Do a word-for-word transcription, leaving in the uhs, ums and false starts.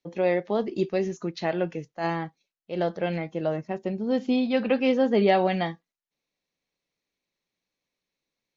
otro AirPod y puedes escuchar lo que está el otro en el que lo dejaste. Entonces sí, yo creo que esa sería buena.